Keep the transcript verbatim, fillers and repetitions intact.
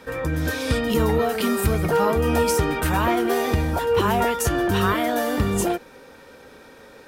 You're working for the police and the private pirates and the pilots.